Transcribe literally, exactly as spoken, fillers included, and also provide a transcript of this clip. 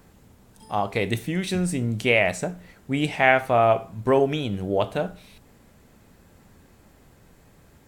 Okay, diffusions in gas. We have uh, bromine, water.